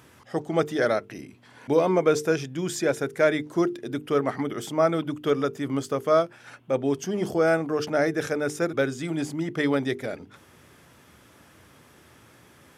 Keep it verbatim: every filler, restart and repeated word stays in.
حکوومەتی عێراقی. بۆ ئەم مەبەستەش دوو سیاسەتکاری کورد دکتۆر مححمود عوسمان و دکتۆر لەتیف مستەفا بە بۆچوونی خۆیان ڕۆشنایی دەخەنە سەر بەرزی و نزمی پەیوەندیەکان.